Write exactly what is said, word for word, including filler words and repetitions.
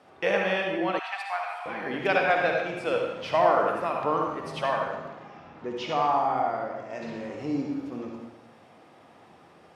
Yeah, man, you want to kiss by the fire. You got to have that pizza charred. It's not burnt, it's charred. The char and the heat from the